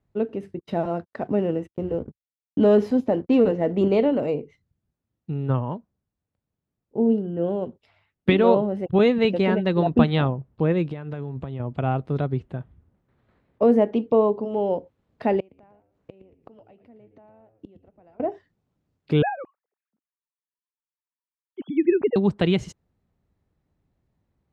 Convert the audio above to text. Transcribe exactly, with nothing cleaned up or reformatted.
Lo que escuchaba acá, bueno, no es que no, no es sustantivo, o sea, dinero no es. No, Uy, no, no, pero José, puede creo que que me ande da la pista. acompañado, puede que ande acompañado, para darte otra pista. O sea, tipo como caleta, eh, como hay caleta y otra palabra. Claro, yo creo que te gustaría si